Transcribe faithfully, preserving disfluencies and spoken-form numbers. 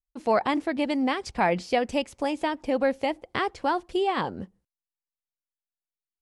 for Unforgiven Match Card show takes place October fifth at twelve p m